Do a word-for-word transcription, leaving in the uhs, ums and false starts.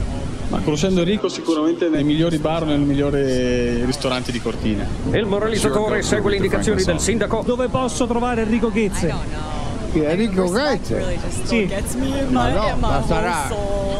Ma conoscendo Enrico sicuramente nei migliori bar o nei migliori ristoranti di Cortina. Il moralizzatore segue le indicazioni del sindaco. Dove posso trovare Enrico Ghezze? Enrico Ghezze? Sì. Ma no, ma sarà